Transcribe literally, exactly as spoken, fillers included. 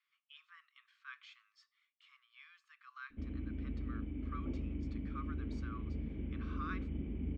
Even infections can use the galactin and the pentamer proteins to cover themselves and hide